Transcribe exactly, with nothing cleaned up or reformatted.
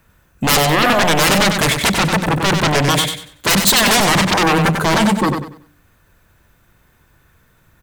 நான் ஏழு மணி நேரமா கஷ்டப்பட்டு ப்ரிப்பேர் பண்ண டிஷ் தற்செயலா மறுப்பு வந்து கருகி போகுது.